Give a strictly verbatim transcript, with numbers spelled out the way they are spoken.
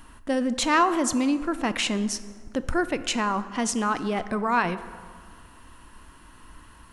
Though the Chow has many perfections, the perfect Chow has not yet arrived.